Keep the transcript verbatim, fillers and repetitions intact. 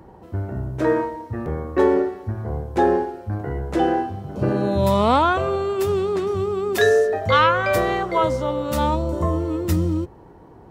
Once I was alone